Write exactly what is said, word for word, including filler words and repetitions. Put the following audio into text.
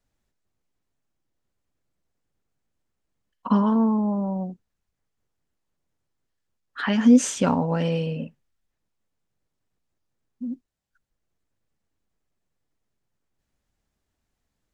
哦，还很小诶。